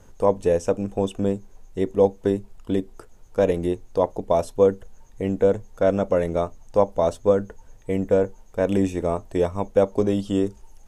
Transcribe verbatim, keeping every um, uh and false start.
तो आप जैसे अपने फ़ोन में ऐप लॉक पे क्लिक करेंगे तो आपको पासवर्ड इंटर करना पड़ेगा। तो आप पासवर्ड इंटर कर लीजिएगा। तो यहाँ पे आपको देखिए